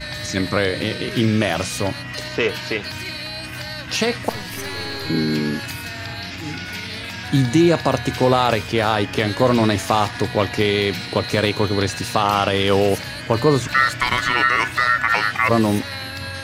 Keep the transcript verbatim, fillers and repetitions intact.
sempre immerso. Sì, sì. C'è qualche mh, idea particolare che hai, che ancora non hai fatto, qualche, qualche record che vorresti fare o qualcosa su cui ancora non